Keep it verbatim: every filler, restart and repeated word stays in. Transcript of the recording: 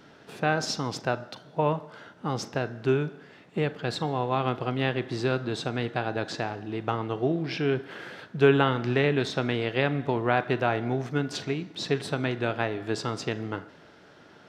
Face en stade trois, en stade deux, et après ça, on va avoir un premier épisode de sommeil paradoxal. Les bandes rouges, de l'anglais, le sommeil R E M pour Rapid Eye Movement Sleep, c'est le sommeil de rêve essentiellement.